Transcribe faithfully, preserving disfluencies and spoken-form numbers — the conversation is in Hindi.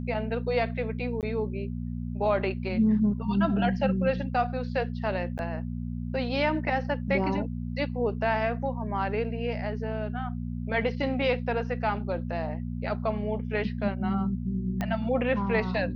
के अंदर कोई एक्टिविटी हुई होगी बॉडी के, तो ना ब्लड सर्कुलेशन काफी उससे अच्छा रहता है। तो ये हम कह सकते हैं कि जो म्यूजिक होता है वो हमारे लिए एज अ ना मेडिसिन भी एक तरह से काम करता है, कि आपका मूड फ्रेश करना है ना, मूड रिफ्रेशर।